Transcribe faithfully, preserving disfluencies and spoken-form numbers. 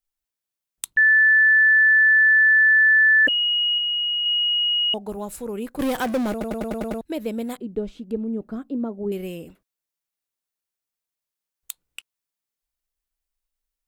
Rũgongo rwa bũrũri kũrĩa andũ marorwo metheme na indo cingĩmunyũka imagwĩre.